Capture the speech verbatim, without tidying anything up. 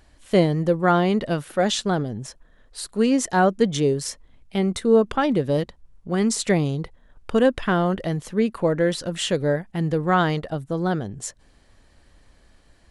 Thin the rind of fresh lemons, squeeze out the juice, and to a pint of it, when strained, put a pound and three quarters of sugar and the rind of the lemons.